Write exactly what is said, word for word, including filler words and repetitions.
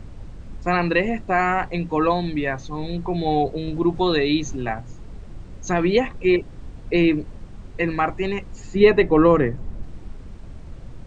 San Andrés está en Colombia, son como un grupo de islas. ¿Sabías que eh, el mar tiene siete colores?